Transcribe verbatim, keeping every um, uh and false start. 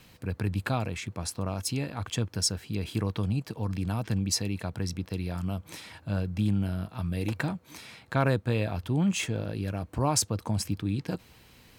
spre predicare și pastorație, acceptă să fie hirotonit, ordinat în Biserica Presbiteriană din America, care pe atunci era proaspăt constituită.